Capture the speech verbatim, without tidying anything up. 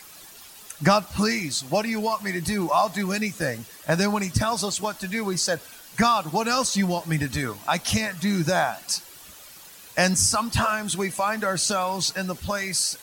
God, please, what do you want me to do? I'll do anything. And then when he tells us what to do, we said, God, what else do you want me to do? I can't do that. And sometimes we find ourselves in the place